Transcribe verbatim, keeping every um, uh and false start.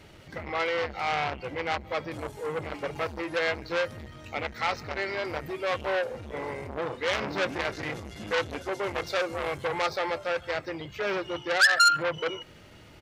પ્રમાણે આ જમીન આપવાથી લોકોને બરબાદ થઈ જાય એમ છે અને ખાસ કરીને નદીનો આખો વેન છે ત્યાંથી તો જેટલો પણ વરસાદ ચોમાસામાં થાય ત્યાંથી નીકળે છે તો ત્યાં જો બંધ